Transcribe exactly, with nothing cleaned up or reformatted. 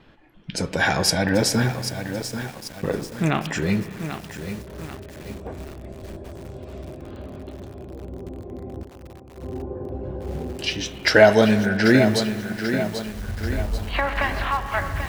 Is that the house address? The house address? The house address? No. Drink? No. Drink? No. Drink? She's traveling in her dreams. Traveling in her dreams. Your friend's hot work.